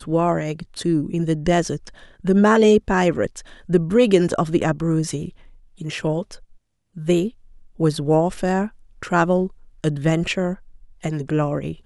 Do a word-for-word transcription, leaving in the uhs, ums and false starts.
Tuareg, too, in the desert, the Malay pirate, the brigand of the Abruzzi. In short, there was warfare, travel, adventure, and glory.